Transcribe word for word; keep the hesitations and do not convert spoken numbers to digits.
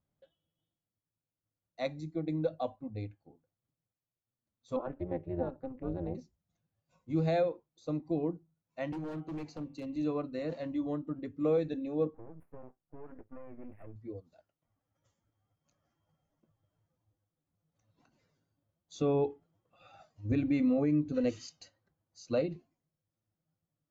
executing the up-to-date code. So ultimately the conclusion is, you have some code and you want to make some changes over there and you want to deploy the newer code, so code deploy will help you on that. So we'll be moving to the next slide.